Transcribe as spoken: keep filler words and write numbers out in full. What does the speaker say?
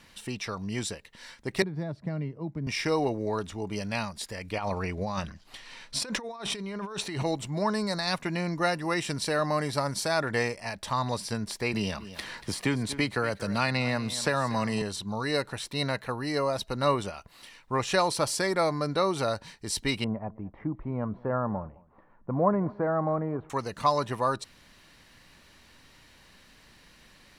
feature music. The Kittitas County Open Show Awards will be announced at Gallery One. Central Washington University holds morning and afternoon graduation ceremonies on Saturday at Tomlinson Stadium. The student speaker at the nine a.m. ceremony is Maria Cristina Carrillo Espinoza. Rochelle Saceda Mendoza is speaking at the two p.m. ceremony. The morning ceremony is for the College of Arts